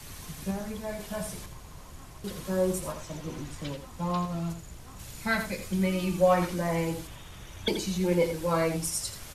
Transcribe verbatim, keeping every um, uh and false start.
Very, very classic. Those like something into Zara. Perfect for me, wide leg, pinches you in at the waist.